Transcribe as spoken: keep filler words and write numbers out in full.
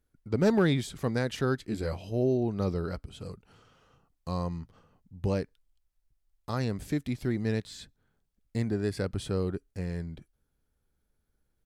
the memories from that church is a whole nother episode. Um, but I am fifty-three minutes into this episode, and